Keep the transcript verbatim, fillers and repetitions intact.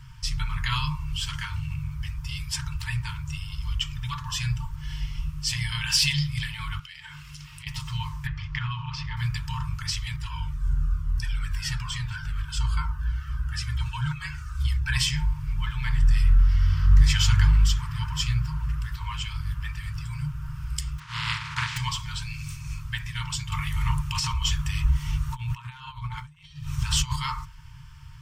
hipermercado, cerca de un veinte, cerca de un treinta, veintiocho, veinticuatro por ciento, seguido de Brasil y la Unión Europea. Esto estuvo explicado básicamente por un crecimiento del noventa y seis por ciento del tema de la soja, crecimiento en volumen y en precio. En volumen este creció cerca de un cincuenta y dos por ciento respecto a mayo del veinte veintiuno, y precio más o menos en veintinueve por ciento arriba, ¿no? Pasamos este, comparado con abril, la soja